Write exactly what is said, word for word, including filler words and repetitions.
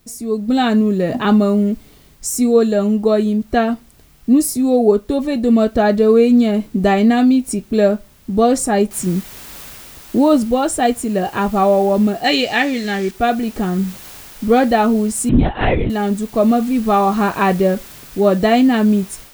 siwo gblẽa nu le ame ŋu siwo le ŋgɔ yim ta. Nu siwo wòto vɛ dometɔ aɖewoe nye Dynamite kple Bullsighting. Wos Bullsighting le aʋawɔwɔ me eye Ireland Republican Brotherhood si nye Ireland dukɔmevi ʋɔha aɖe wɔ Dynamite